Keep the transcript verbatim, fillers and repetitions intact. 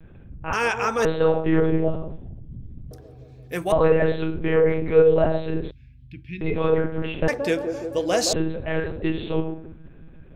I, I'm a... Hello, dear love. And while it has some very good lessons, depending on your perspective, the lesson is so